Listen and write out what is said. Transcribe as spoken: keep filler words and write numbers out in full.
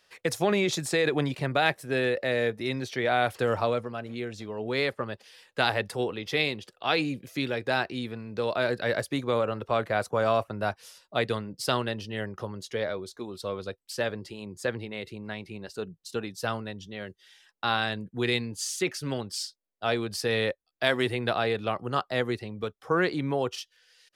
It's funny you should say that when you came back to the uh, the industry after however many years you were away from it, that had totally changed. I feel like that, even though I, I, I speak about it on the podcast quite often, that I done sound engineering coming straight out of school. So I was like seventeen, eighteen, nineteen. I stud, studied sound engineering. And within six months, I would say everything that I had learned, well, not everything, but pretty much